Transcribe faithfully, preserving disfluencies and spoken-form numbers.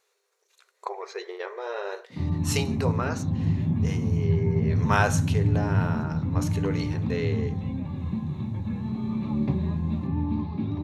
¿cómo se llaman? Síntomas, eh, más que la, más que el origen de,